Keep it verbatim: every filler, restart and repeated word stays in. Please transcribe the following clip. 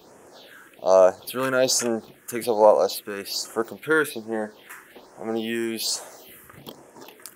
Uh, it's really nice and takes up a lot less space. For comparison here, I'm going to use